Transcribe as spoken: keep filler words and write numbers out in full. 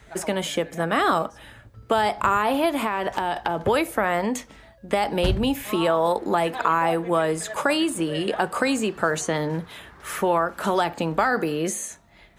I was gonna ship them out. But I had had a, a boyfriend that made me feel like I was crazy, a crazy person for collecting Barbies.